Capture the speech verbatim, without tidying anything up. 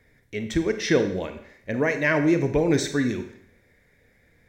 into a chill one. And right now we have a bonus for you.